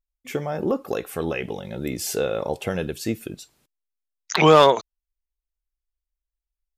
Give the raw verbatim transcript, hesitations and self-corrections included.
might look like for labeling of these uh, alternative seafoods? Well,